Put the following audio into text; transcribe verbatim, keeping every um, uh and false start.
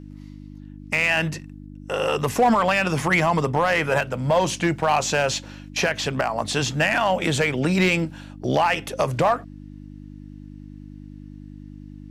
And uh, the former land of the free, home of the brave that had the most due process checks and balances now is a leading light of dark.